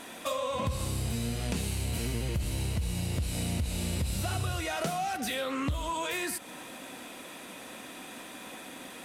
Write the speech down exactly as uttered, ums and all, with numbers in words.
Забыл я родину.